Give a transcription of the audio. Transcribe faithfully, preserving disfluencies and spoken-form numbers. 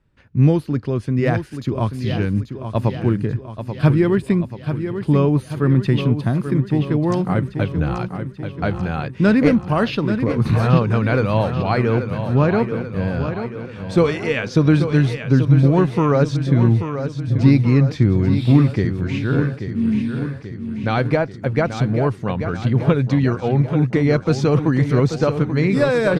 mostly close in the act to oxygen of a pulque. Have you ever seen close fermentation tanks in pulque world? I've, I've not. I've, I've not. Not even it, partially not closed. Even no, no, not at all. Wide open. Wide open. Yeah. Wide open. So yeah, so there's there's there's more for us to dig into in pulque for sure. Now I've got I've got some more from her. Do you want to do your own pulque episode where you throw stuff at me? Yeah, yeah,